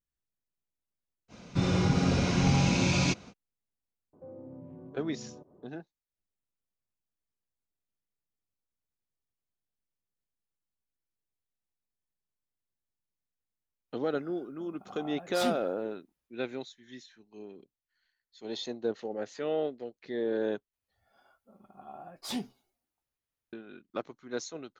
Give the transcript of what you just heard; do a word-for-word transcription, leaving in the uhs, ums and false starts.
Ben oui. Mm-hmm. Voilà, nous, nous, le premier Ah, cas, si. euh, nous l'avions suivi sur, euh, sur les chaînes d'information. Donc, euh, Ah, si. euh, la population ne